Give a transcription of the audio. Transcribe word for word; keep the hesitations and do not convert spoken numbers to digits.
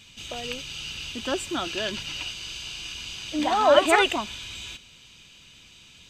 Buddy. It does smell good. No, it's like